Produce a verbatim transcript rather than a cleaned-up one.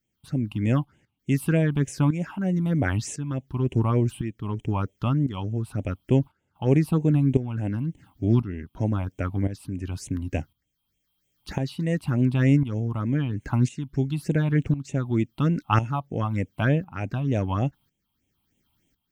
섬기며 이스라엘 백성이 하나님의 말씀 앞으로 돌아올 수 있도록 도왔던 여호사밧도 어리석은 행동을 하는 우를 범하였다고 말씀드렸습니다. 자신의 장자인 여호람을 당시 북이스라엘을 통치하고 있던 아합 왕의 딸 아달랴와